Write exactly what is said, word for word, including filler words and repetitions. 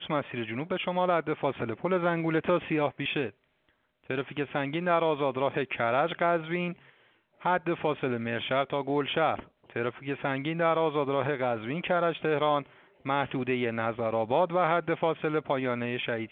مسیر جنوب به شمال حد فاصله پل زنگوله تا سیاه بیشه. ترافیک سنگین در آزادراه کرج قزوین حد فاصله مرشهر تا گلشهر. ترافیک سنگین در آزادراه قزوین کرج تهران محدوده نظرآباد و حد فاصله پایانه شهید